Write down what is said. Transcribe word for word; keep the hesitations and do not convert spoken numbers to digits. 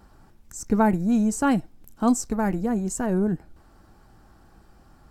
Skvelje i seg. Han skvelja i seg øl.